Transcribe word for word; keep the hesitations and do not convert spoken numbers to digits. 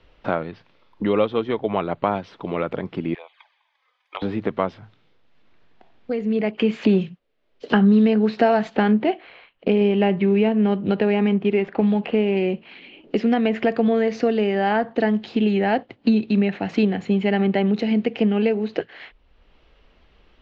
¿sabes? Yo lo asocio como a la paz, como a la tranquilidad. No sé si te pasa. Pues mira que sí, a mí me gusta bastante eh, la lluvia, no, no te voy a mentir, es como que es una mezcla como de soledad, tranquilidad y, y me fascina, sinceramente. Hay mucha gente que no le gusta,